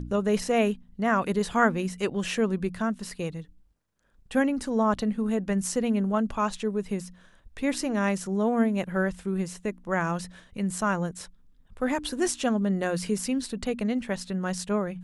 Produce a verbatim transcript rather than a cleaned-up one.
Though they say, now it is Harvey's, it will surely be confiscated. Turning to Lawton, who had been sitting in one posture with his piercing eyes lowering at her through his thick brows, in silence, "Perhaps this gentleman knows. He seems to take an interest in my story."